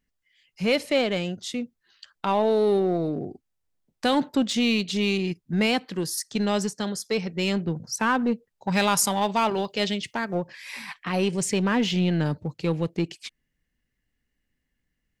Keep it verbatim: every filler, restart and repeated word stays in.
referente ao tanto de, de metros que nós estamos perdendo, sabe? Com relação ao valor que a gente pagou. Aí você imagina, porque eu vou ter que